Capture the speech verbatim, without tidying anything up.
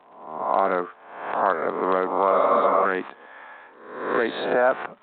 auto, auto, the road was. It was a great, great step.